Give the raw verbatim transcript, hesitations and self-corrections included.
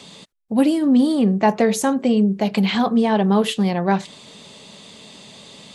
What do you mean that there's something that can help me out emotionally in a rough